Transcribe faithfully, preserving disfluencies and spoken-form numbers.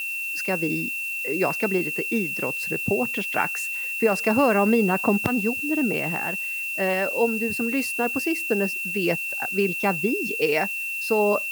ska vi, jag ska bli lite idrottsreporter strax. För jag ska höra om mina kompanjoner är med här. Eh, om du som lyssnar på sistone vet vilka vi är, så